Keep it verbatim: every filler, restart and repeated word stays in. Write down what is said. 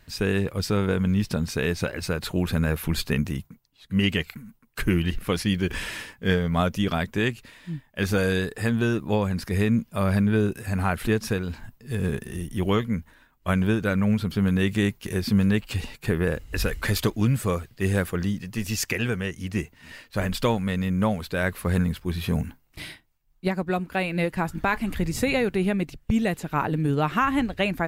sagde, og så hvad ministeren sagde, så altså, at Troels, han er fuldstændig mega kølig, for at sige det øh, meget direkte, ikke? Mm. Altså, han ved, hvor han skal hen, og han ved, han har et flertal øh, i ryggen, og han ved, der er nogen, som simpelthen ikke, ikke, simpelthen ikke kan, være, altså, kan stå uden for det her forlig. Det, de skal være med i det. Så han står med en enormt stærk forhandlingsposition. Jakob Blomgren, Carsten Bach, han kritiserer jo det her med de bilaterale møder. Har han rent